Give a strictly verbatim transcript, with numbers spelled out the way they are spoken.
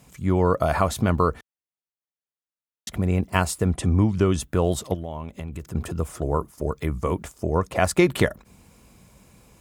you're a House member committee and ask them to move those bills along and get them to the floor for a vote for Cascade Care.